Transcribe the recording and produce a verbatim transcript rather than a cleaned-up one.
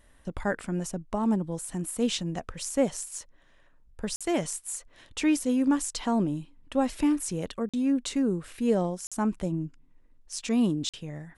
apart from this abominable sensation that persists. Persists? Teresa, you must tell me. Do I fancy it, or do you, too, feel something strange here?